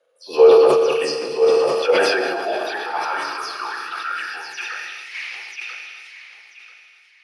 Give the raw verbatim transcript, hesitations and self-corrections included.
So soll das erschließen, soll das erschließen.